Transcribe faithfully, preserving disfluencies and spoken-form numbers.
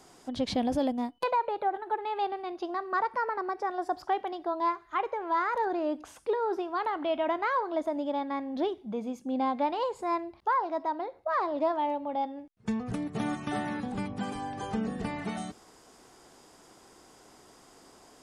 செக்ஷனில் சொல்லுங்கள். அப்டேட் உடனுக்குடனே வேணும்னு நினச்சிங்கன்னா மறக்காமல் நம்ம சேனலை சப்ஸ்கிரைப் பண்ணிக்கோங்க. அடுத்து வேறு ஒரு எக்ஸ்க்ளூசிவான அப்டேட்டோட நான் உங்களை சந்திக்கிறேன். நன்றி. This is Meena Ganesan. வாழ்க தமிழ், வாழ்க வளமுடன்.